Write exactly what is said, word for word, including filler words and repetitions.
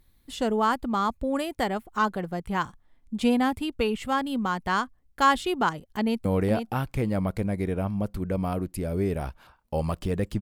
શરૂઆતમાં પુણે તરફ આગળ વધ્યા, જેનાથી પેશવાની માતા કાશીબાઈ અને Noria akenya makenagĩrĩra matunda ma aruti a wĩra o makĩenda